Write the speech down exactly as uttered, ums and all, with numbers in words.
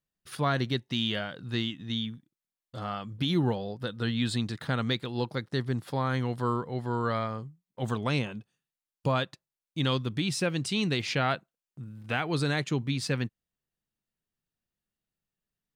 fly to get the uh, the the uh, B-roll that they're using to kind of make it look like they've been flying over over uh, over land. But you know, the B seventeen they shot, that was an actual B seventeen.